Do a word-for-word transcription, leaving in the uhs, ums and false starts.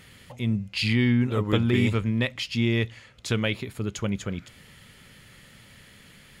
in June, there I believe, be. of next year to make it for the twenty twenty.